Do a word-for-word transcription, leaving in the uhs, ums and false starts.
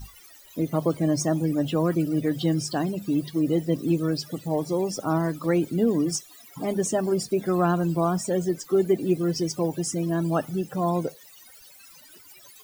Republican Assembly Majority Leader Jim Steineke tweeted that Evers' proposals are great news, and Assembly Speaker Robin Vos says it's good that Evers is focusing on what he called